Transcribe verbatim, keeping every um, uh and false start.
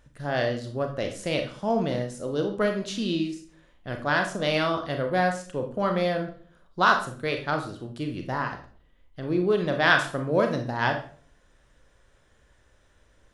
because what they say at home is a little bread and cheese and a glass of ale and a rest to a poor man. Lots of great houses will give you that, and we wouldn't have asked for more than that.